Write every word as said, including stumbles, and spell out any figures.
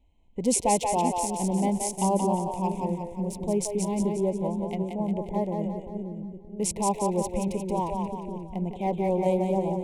The dispatch box, an immense oblong coffer, was placed behind the vehicle and formed a part of it. This coffer was painted black, and the cabriolet yellow.